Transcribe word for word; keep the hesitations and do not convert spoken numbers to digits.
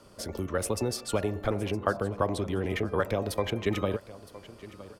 Include restlessness, sweating, tunnel vision, heartburn, problems with urination, erectile dysfunction, gingivitis.